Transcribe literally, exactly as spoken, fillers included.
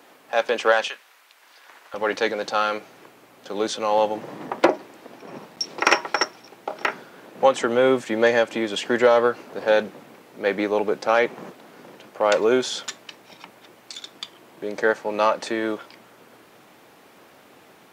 half inch ratchet. I've already taken the time to loosen all of them. Once removed, you may have to use a screwdriver. The head may be a little bit tight to pry it loose. Being careful not to